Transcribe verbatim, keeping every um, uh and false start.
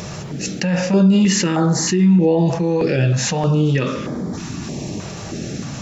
Stefanie Sun, Sim Wong Hoo and Sonny Yap